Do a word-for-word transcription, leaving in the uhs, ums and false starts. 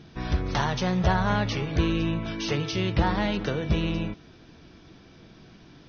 大战大距离，谁知该隔离。